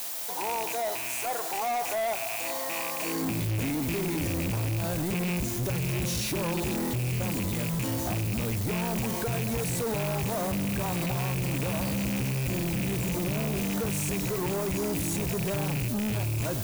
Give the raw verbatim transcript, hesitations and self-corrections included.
года зарплата. Да еще там нет одно емкое слово команда. У них двойка с игрою всегда на